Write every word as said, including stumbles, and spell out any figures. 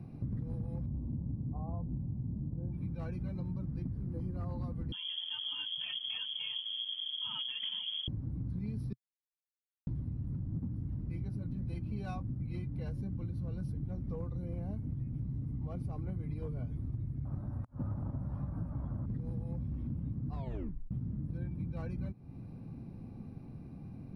तो आप लोगों की गाड़ी का नंबर दिख नहीं रहा होगा वीडियो थ्री सिक्स। ठीक है सर जी, देखिए आप ये कैसे पुलिस वाले सिग्नल तोड़ रहे हैं, हमारे सामने वीडियो है। तो आओ, तो इनकी गाड़ी का